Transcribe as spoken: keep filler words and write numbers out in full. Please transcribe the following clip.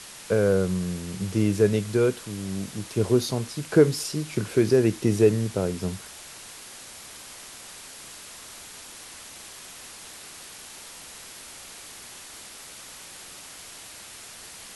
euh, des anecdotes ou, ou tes ressentis comme si tu le faisais avec tes amis, par exemple.